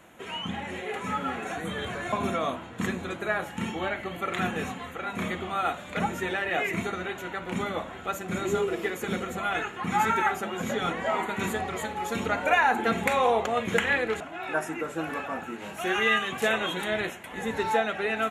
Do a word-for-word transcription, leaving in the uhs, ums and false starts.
Uno, centro atrás, jugará con Fernández. Fernández que acomoda, vértice del área, sector derecho del campo de juego. Pasa entre dos hombres, quiere hacerle personal. Insiste con esa posición, buscando el centro, centro, centro, atrás, tampoco, Montenegro. La situación de los partidos. Se viene el Chano, señores. Insiste el Chano, pedía no.